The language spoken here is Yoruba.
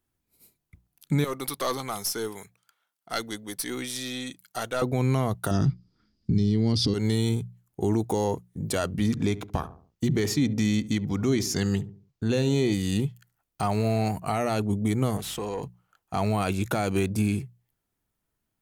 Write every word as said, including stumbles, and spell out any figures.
Ní ọdún two thousand seven, agbègbè tí ó yí adágún náà ká ni wọ́n sọ ní orúkọ Jabi Lake Park, ibẹ̀ sì di ibùdó ìsinmi. Lẹ́yìn èyí, àwọn ará agbègbè náà sọ àwọn àyíká ibẹ̀ di